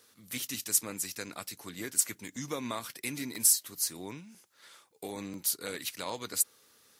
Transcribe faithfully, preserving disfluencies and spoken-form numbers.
wichtig, dass man sich dann artikuliert. Es gibt eine Übermacht in den Institutionen und äh, ich glaube, dass